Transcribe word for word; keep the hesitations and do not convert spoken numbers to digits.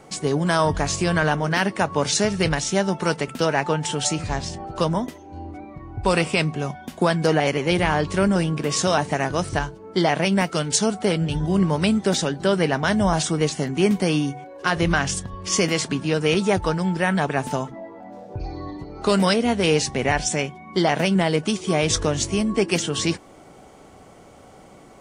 de una ocasión a la monarca por ser demasiado protectora con sus hijas, como por ejemplo, cuando la heredera al trono ingresó a Zaragoza, la reina consorte en ningún momento soltó de la mano a su descendiente y, además, se despidió de ella con un gran abrazo. Como era de esperarse, la reina Letizia es consciente que sus hijos